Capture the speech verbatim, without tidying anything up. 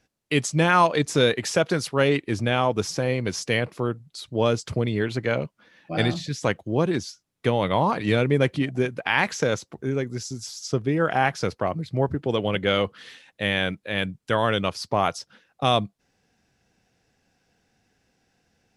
it's now it's a acceptance rate is now the same as Stanford's was twenty years ago. Wow. And it's just like, what is going on? You know what I mean? Like you, the, the access, like this is severe access problem. There's more people that want to go, and and there aren't enough spots. Um,